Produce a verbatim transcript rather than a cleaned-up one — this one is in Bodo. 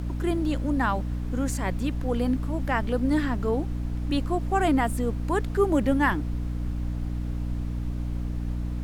इउक्रेननि उनाव रुसआ दि पलेन्डखौ गाग्लोबनो हागौ, बेखौ फरायना जोबोद गोमोदों आं।